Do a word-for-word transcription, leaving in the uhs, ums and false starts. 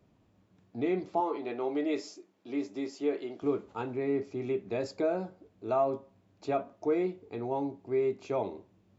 Names found in the nominees' list this year include Andre Filipe Desker, Lau Chiap Khai and Wong Kwei Cheong